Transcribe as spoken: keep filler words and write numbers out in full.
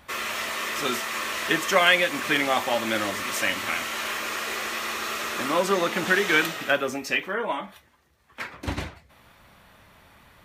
So it's, it's drying it and cleaning off all the minerals at the same time. And those are looking pretty good. That doesn't take very long.